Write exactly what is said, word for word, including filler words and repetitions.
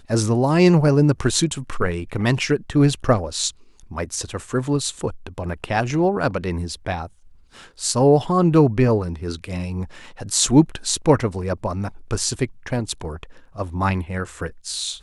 as the lion, while in the pursuit of prey commensurate to his prowess, might set a frivolous foot upon a casual rabbit in his path, so Hondo Bill and his gang had swooped sportively upon the Pacific transport of Mynheer Fritz.